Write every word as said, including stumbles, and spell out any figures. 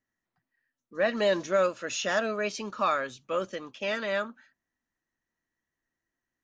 Redman drove for Shadow Racing Cars both in Can-Am